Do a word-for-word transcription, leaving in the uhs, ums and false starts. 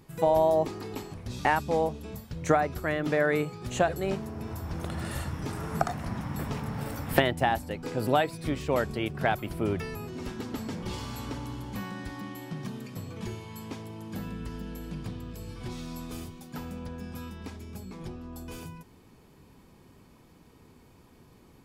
fall apple dried cranberry chutney. Fantastic, because life's too short to eat crappy food.